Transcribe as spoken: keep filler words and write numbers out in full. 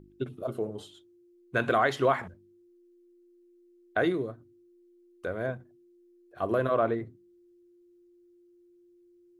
ألف ونص. ده انت لو عايش لوحدك. ايوه. تمام. الله ينور عليك.